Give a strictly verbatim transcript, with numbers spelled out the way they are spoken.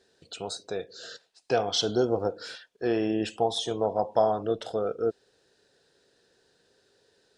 Effectivement, c'était c'était un chef-d'œuvre et je pense qu'il n'y en aura pas un autre. euh,